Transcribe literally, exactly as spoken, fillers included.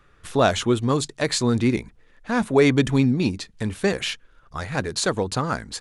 Flesh was most excellent eating, halfway between meat and fish. I had it several times.